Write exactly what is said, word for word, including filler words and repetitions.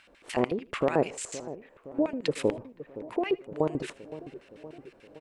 Fanny Price. Wonderful. Quite wonderful.